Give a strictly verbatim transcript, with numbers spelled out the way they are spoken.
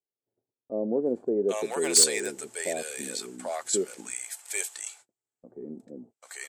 Um, we're going to say that um, the we're going to say that the beta is approximately fifty. Okay. And, and okay.